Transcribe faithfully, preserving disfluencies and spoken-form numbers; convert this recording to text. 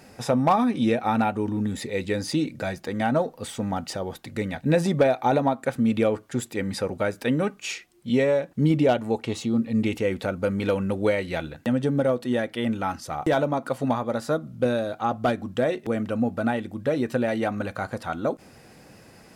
ሰማ የአናዶሉ ኒውስ ኤጀንሲ ጋዜጠኛ ነው እሱም አዲስ አበባ ውስጥ ይገኛል እነዚህ በዓለም አቀፍ ሚዲያዎች ውስጥ የሚሰሩ ጋዜጠኞች የሚዲያ አድቮኬሲውን እንዴት ያዩታል በሚለው እንወያያለን የመጀመሪያው ጥያቄን ላንሳ የዓለም አቀፉ ማህበረሰብ በአባይ ጉዳይ ወይም ደግሞ በናይል ጉዳይ የተለያየ አመለካከት አለው